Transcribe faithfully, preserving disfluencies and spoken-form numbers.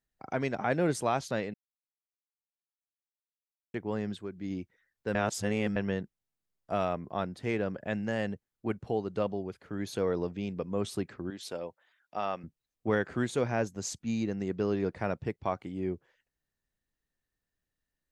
I mean, I noticed last night in Williams would be the mass any amendment um, on Tatum, and then would pull the double with Caruso or Levine, but mostly Caruso, um, where Caruso has the speed and the ability to kind of pickpocket you.